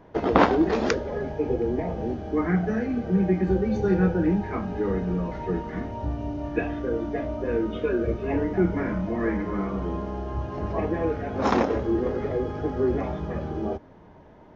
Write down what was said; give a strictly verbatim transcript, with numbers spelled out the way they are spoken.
Well, have they? I mean, because at least they've had an income during the last three months. That's very, that's very true. They're a good man worrying about it. I know that that's every last person.